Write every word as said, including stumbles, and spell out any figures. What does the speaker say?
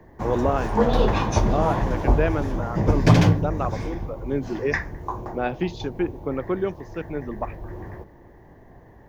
والله اه احنا كان دايما عندنا البحر قدامنا على طول، فننزل ايه، ما فيش في... كنا كل يوم في الصيف ننزل بحر.